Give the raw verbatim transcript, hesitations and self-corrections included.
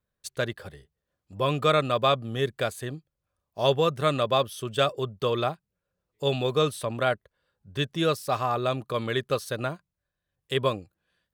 ତାରିଖରେ ବଙ୍ଗର ନବାବ ମୀର କାସିମ୍, ଅୱଧ୍‌ର ନବାବ ସୁଜା ଉଦ୍ ଦୌଲା ଓ ମୋଗଲ ସମ୍ରାଟ ଦ୍ୱିତୀୟ ଶାହ ଆଲମଙ୍କ ମିଳିତ ସେନା ଏବଂ